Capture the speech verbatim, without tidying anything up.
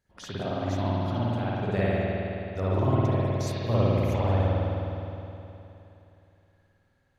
Oxidize on contact with air, the light explode fire.